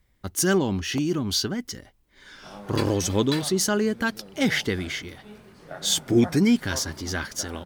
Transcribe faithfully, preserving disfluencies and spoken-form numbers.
a celom šírom svete, rozhodol si sa lietať ešte vyššie. Sputnika sa ti zachcelo.